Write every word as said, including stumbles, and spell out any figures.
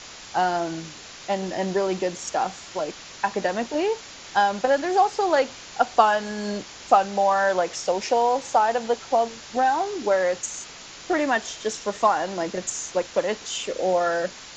um, and and really good stuff like academically. Um, but then there's also like a fun, fun more like social side of the club realm where it's pretty much just for fun, like it's like Quidditch or